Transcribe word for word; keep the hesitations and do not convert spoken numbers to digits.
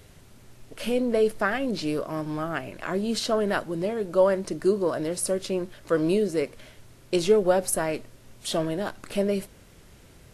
Can they find you online? Are you showing up when they're going to Google and they're searching for music? Is your website showing up? Can they